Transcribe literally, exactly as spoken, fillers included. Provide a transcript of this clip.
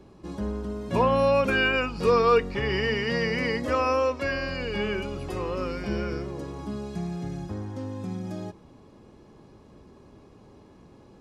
Born is the King of Israel.